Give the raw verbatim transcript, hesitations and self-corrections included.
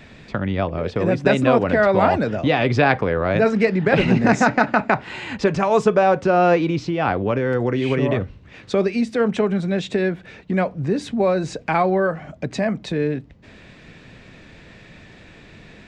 turn yellow. So at least that's they know North when Carolina, it's fall. Though. Yeah, exactly, right? It doesn't get any better than this. So tell us about uh, E D C I. What are what are you what sure. do you do? So the East Durham Children's Initiative, you know, this was our attempt to